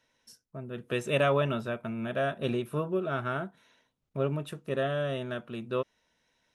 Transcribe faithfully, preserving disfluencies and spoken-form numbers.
Cuando el P E S era bueno, o sea, cuando no era el eFootball, ajá. Me acuerdo mucho que era en la Play dos